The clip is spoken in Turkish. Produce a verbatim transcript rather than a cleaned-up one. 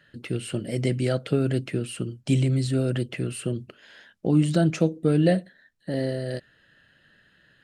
öğretiyorsun, edebiyatı öğretiyorsun, dilimizi öğretiyorsun. O yüzden çok böyle